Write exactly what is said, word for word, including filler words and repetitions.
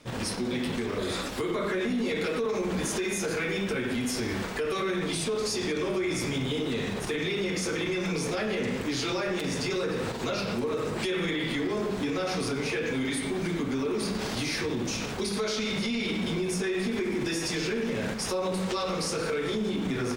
Республики Беларусь. Вы поколение, которому предстоит сохранить традиции, которое несет в себе новые изменения, стремление к современным знаниям и желание сделать наш город, первый регион и нашу замечательную Республику Беларусь еще лучше. Пусть ваши идеи, инициативы и достижения станут вкладом в сохранение и развитие